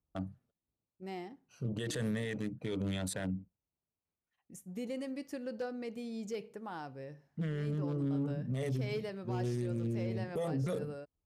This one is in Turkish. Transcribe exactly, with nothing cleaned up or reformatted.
Ne? Şu geçen ne yedik diyordun ya sen. Dilinin bir türlü dönmediği yiyecektim abi. Neydi onun Hmm, adı? K neydi? ile mi başlıyordu, T ile Ee, mi dön, dön, başlıyordu?